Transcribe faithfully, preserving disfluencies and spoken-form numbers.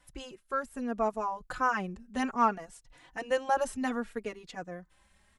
Let's be, first and above all, kind, then honest, and then let us never forget each other.